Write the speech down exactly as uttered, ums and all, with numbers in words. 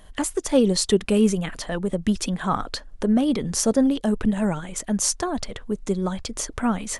As the tailor stood gazing at her with a beating heart, the maiden suddenly opened her eyes and started with delighted surprise.